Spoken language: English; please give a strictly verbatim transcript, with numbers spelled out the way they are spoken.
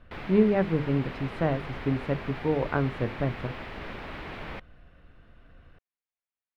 Nearly everything that he says has been said before and said better.